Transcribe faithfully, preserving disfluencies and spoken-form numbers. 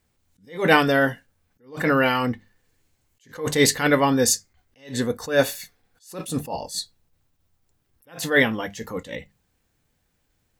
They go down there. They're looking around. Chakotay's kind of on this edge of a cliff, slips and falls. That's very unlike Chakotay.